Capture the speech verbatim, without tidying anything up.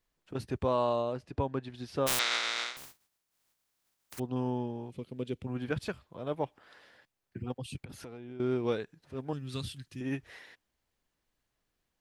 Tu vois, c'était pas, c'était pas en mode ils faisaient ça pour nous, enfin comment dire, pour nous divertir, rien à voir. C'était vraiment super sérieux, ouais, vraiment ils nous insultaient.